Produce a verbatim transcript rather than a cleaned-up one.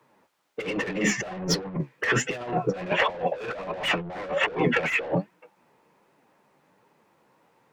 Er hinterließ seinen Sohn Christian, seine Frau Olga war schon lange vor ihm verstorben.